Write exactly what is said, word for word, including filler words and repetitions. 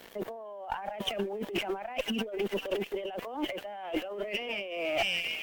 Eko arratsa mugitu xamarra hiru aldiz etorri zirelako, eta gaur ere